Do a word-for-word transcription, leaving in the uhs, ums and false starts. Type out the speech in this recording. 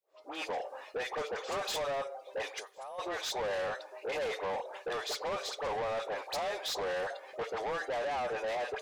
Weevil. They put the first one up in Trafalgar Square in April. They were supposed to put one up in Times Square, but the word got out and they had to